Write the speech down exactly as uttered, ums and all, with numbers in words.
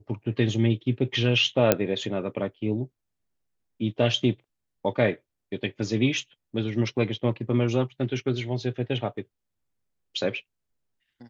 porque tu tens uma equipa que já está direcionada para aquilo e estás tipo, ok, eu tenho que fazer isto, mas os meus colegas estão aqui para me ajudar, portanto as coisas vão ser feitas rápido. Percebes?